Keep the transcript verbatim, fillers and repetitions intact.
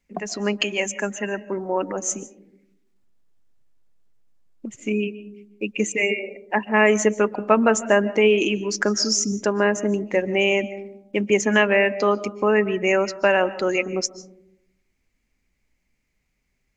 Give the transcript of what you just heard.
te asumen que ya es cáncer de pulmón o así. Sí, y que se, ajá, y se preocupan bastante y buscan sus síntomas en internet y empiezan a ver todo tipo de videos para autodiagnosticar.